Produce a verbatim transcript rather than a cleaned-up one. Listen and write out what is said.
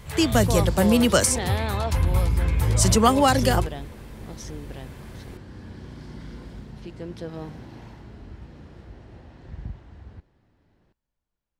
di bagian depan minibus. Sejumlah warga fica muito bom.